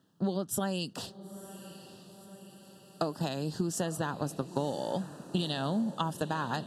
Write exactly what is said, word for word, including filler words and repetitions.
Well, it's like, okay, who says that was the goal, you know, off the bat?